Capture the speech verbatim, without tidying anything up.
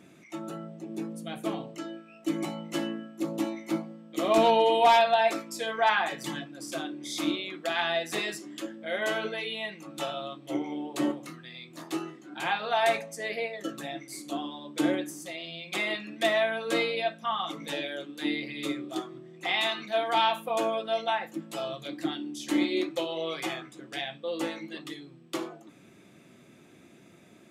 It's my phone. Oh, I like to rise when the sun she rises early in the morning. I like to hear them small birds singing merrily upon their lalum, and hurrah for the life of a country boy, and to ramble in the noon.